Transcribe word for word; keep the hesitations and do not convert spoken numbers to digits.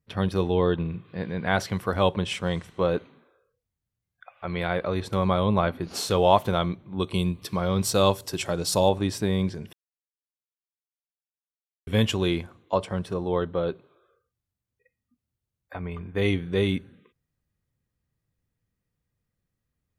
turn to the Lord and, and, and ask Him for help and strength. But I mean, I at least know in my own life, it's so often I'm looking to my own self to try to solve these things, and eventually I'll turn to the Lord. But I mean, they they